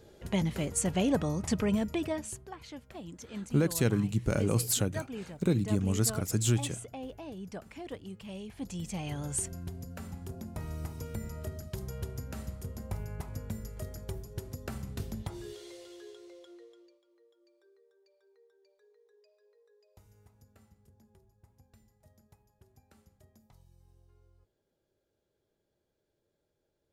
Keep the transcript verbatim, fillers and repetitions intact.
Benefits available to bring a bigger splash of paint into Lekcja religii kropka p l ostrzega. Religia może skracać życie. S A A dot co dot U K for details.